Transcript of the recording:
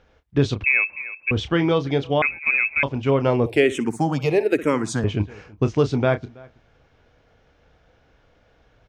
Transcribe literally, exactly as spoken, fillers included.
disappointed with Spring Mills against Washington and Jordan on location. Before we get into the conversation, let's listen back to